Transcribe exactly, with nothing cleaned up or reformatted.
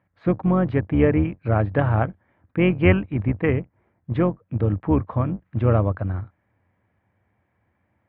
ᱥᱩᱠᱢᱟ ᱡᱟᱹᱛᱤᱭᱟᱹᱨᱤ ᱨᱟᱡᱽᱰᱟᱦᱟᱨ ᱯᱮᱜᱮᱞ ᱤᱫᱤᱛᱮ ᱡᱚᱜᱽᱫᱚᱞᱯᱩᱨ ᱠᱷᱚᱱ ᱡᱚᱲᱟᱣ ᱟᱠᱟᱱᱟ।